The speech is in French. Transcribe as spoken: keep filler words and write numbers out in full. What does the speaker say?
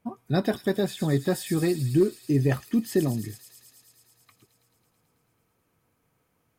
L'interprétation est assurée de et vers toutes ces langues.